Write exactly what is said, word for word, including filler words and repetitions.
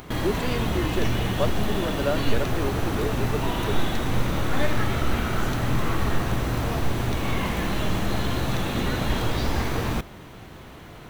Ujjaini division పంతొమ్మిది వందల ఎనభై ఒకటిలో రూపొందించబడింది.